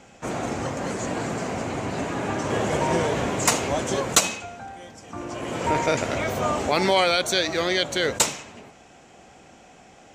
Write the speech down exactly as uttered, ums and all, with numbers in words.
One more, that's it. You only get two.